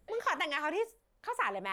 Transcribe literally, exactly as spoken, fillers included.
มึงขอแต่งงานเขาที่ข้าวสารเลยไหม